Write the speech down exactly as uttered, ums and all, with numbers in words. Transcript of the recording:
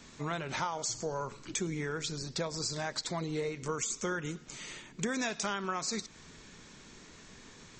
rented house for two years, as it tells us in Acts twenty-eight, verse thirty. During that time, around sixty